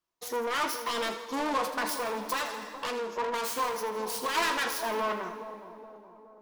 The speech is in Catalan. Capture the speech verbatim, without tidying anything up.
Professionals en actiu especialitzats en informació judicial a Barcelona.